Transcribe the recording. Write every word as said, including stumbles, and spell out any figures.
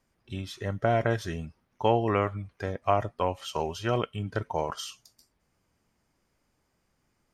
is embarrassing. Go learn the art of social intercourse.